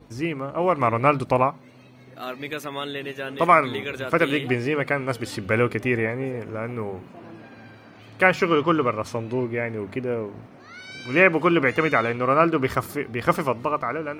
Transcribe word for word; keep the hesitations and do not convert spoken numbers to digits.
بنزيما اول ما رونالدو طلع आर्मी का सामान लेने जाने طبعا الفترة ديك بنزيما كان الناس بتشبه له كتير يعني لانه كان شغله كله برا الصندوق يعني وكده، ولعبه كله بيعتمد على انه رونالدو بيخفف بيخفف الضغط عليه لانه